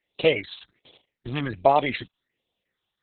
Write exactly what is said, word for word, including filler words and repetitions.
case. His name is Bobby